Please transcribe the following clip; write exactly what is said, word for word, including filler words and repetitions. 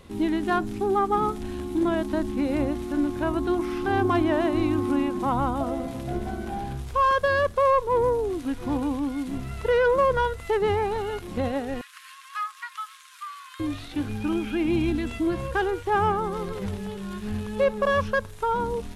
Нельзя слова, но эта песенка в душе моей жива. Под эту музыку при лунном свете стружились мы скользя, и прошептал